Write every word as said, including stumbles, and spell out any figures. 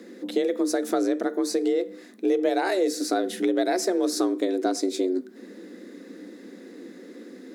o que ele consegue fazer pra conseguir liberar isso, sabe? Tipo, liberar essa emoção que ele tá sentindo.